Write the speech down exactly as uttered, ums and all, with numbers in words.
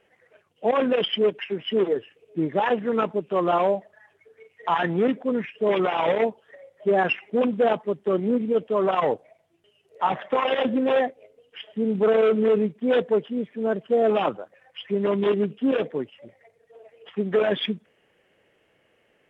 Όλες οι εξουσίες πηγάζουν από το λαό, ανήκουν στο λαό και ασκούνται από τον ίδιο το λαό. Αυτό έγινε στην προομηρική εποχή στην αρχαία Ελλάδα, στην ομηρική εποχή, στην κλασική